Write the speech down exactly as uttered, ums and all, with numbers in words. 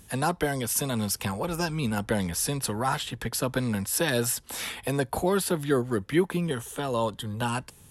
and not bearing a sin on his account. What does that mean, not bearing a sin? So Rashi picks up in it and says, in the course of your rebuking your fellow, do not